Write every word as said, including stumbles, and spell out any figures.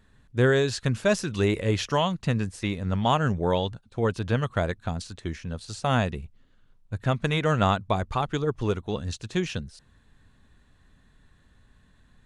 There is confessedly a strong tendency in the modern world towards a democratic constitution of society, accompanied or not by popular political institutions.